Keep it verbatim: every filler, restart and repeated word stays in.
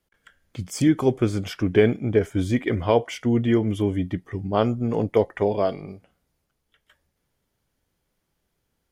Die Zielgruppe sind Studenten der Physik im Hauptstudium sowie Diplomanden und Doktoranden.